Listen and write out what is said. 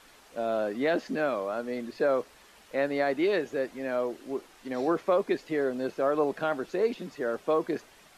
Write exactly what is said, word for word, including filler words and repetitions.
Uh, yes, no. I mean, so, and the idea is that, you know, w you know, we're focused here in this, our little conversations here are focused